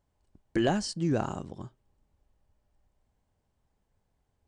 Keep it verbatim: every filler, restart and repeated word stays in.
Place du Havre.